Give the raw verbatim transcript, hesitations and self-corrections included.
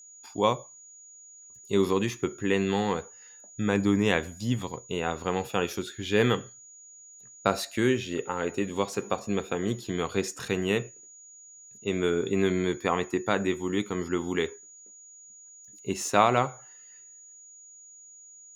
poids. Et aujourd'hui, je peux pleinement euh, m'adonner à vivre et à vraiment faire les choses que j'aime parce que j'ai arrêté de voir cette partie de ma famille qui me restreignait et, me, et ne me permettait pas d'évoluer comme je le voulais. Et ça, là,